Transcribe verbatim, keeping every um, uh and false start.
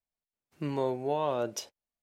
مواد